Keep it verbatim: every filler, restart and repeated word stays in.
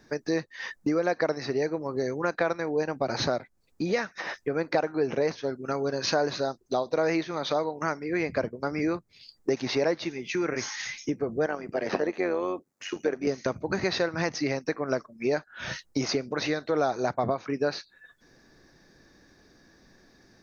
Realmente digo en la carnicería como que una carne buena para asar. Y ya, yo me encargo del resto, alguna buena salsa. La otra vez hice un asado con unos amigos y encargué a un amigo de que hiciera el chimichurri. Y pues bueno, a mi parecer quedó súper bien. Tampoco es que sea el más exigente con la comida y cien por ciento la- las papas fritas